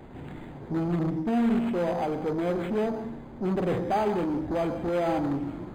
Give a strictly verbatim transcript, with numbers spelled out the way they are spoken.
un impulso al comercio, un respaldo en el cual puedan